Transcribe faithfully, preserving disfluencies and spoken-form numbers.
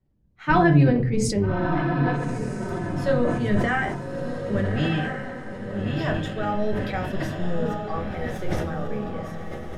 How have you increased enrollment? So, you know, that, when we, we have twelve Catholic schools on in a six mile radius.